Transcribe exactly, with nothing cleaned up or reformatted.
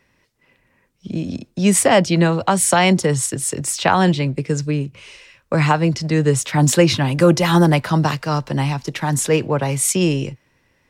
You said, you know, us scientists, it's it's challenging because we, we're having to do this translation. I go down and I come back up and I have to translate what I see.